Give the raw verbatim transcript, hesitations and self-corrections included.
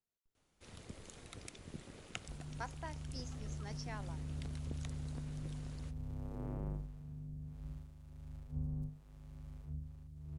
Поставь песню сначала.